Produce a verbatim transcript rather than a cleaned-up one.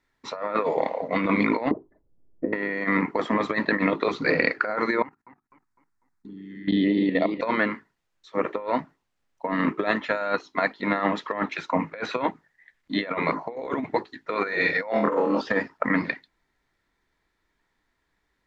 sábado o un domingo, eh, pues unos veinte minutos de cardio y de abdomen, sobre todo, con planchas, máquina, unos crunches con peso y a lo mejor un poquito de hombro, no sé, también de